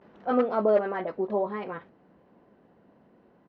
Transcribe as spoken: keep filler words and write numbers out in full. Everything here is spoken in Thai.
เออมึงเอาเบอร์มันมาเดี๋ยวกูโทรให้มา